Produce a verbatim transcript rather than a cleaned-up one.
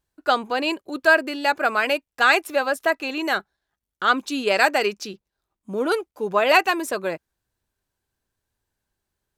कंपनीन उतर दिल्ल्या प्रमाणें कांयच वेवस्था केली ना आमची येरादारेची, म्हुणून खुबळ्ळ्यात आमी सगळे.